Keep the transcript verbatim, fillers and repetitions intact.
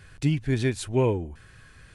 Deep is its woe.